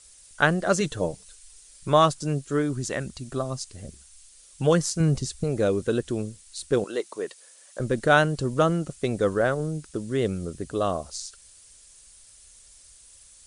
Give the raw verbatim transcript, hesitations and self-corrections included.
And as he talked, Marston drew his empty glass to him, moistened his finger with a little spilt liquid, and began to run the finger round the rim of the glass.